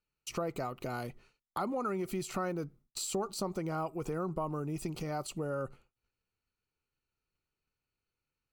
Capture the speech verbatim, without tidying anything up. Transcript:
strikeout guy. I'm wondering if he's trying to sort something out with Aaron Bummer and Ethan Katz where